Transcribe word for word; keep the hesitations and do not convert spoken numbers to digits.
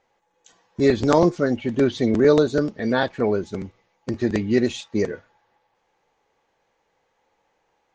He is known for introducing realism and naturalism into the Yiddish theatre.